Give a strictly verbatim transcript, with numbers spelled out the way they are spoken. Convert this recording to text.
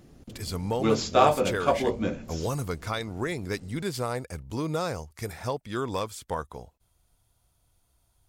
is a moment we'll stop in a couple of minutes. A one-of-a-kind ring that you design at Blue Nile can help your love sparkle.